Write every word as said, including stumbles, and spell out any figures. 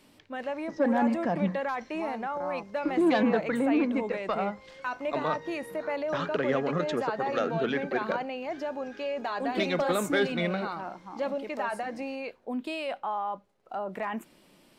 मतलब ये पूरा जो ट्विटराटी है ना वो एकदम ऐसे एक्साइट हो गए थे। आपने कहा कि इससे पहले उनका पॉलिटिकल ज्यादा इन्वॉल्वमेंट रहा नहीं है। जब उनके दादाजी जब उनके दादाजी उनके ग्रैंड